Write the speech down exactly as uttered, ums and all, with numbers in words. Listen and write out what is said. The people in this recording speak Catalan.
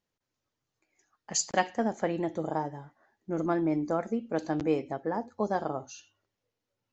Es tracta de farina torrada, normalment d'ordi però també de blat o d'arròs.